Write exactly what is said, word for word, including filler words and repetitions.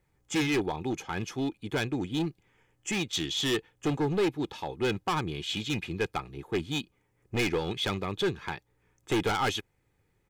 近日网络传出一段录音，据指是中共内部讨论罢免习近平的党内会议，内容相当震撼。这段二十